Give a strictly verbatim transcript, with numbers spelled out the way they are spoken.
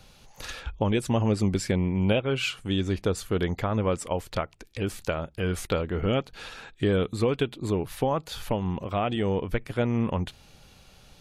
Und jetzt machen wir es ein bisschen närrisch, wie sich das für den Karnevalsauftakt elfter elfter gehört. Ihr solltet sofort vom Radio wegrennen und